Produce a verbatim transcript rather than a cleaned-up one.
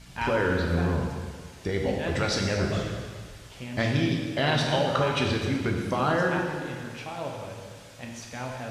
players in the room, Daboll, addressing everybody. And he asked all coaches, if you've been fired, in her childhood, and Scout has